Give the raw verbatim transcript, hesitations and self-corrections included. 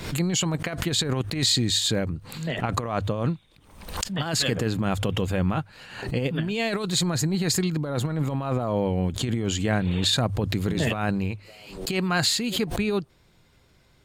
ξεκινήσω με κάποιες ερωτήσεις ναι. ακροατών. Ναι, άσχετες με αυτό το θέμα. Ε, ναι. Μία ερώτηση μας την είχε στείλει την περασμένη εβδομάδα ο κύριος Γιάννης από τη Βρισβάνη ναι. και μας είχε πει ότι